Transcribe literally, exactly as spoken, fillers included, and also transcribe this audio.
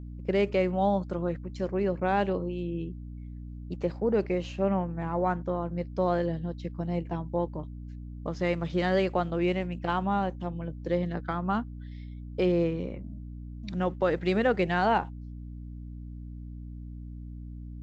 cree que hay monstruos o escuche ruidos raros y, y te juro que yo no me aguanto dormir todas las noches con él tampoco. O sea, imagínate que cuando viene a mi cama, estamos los tres en la cama, eh, no puede, primero que nada,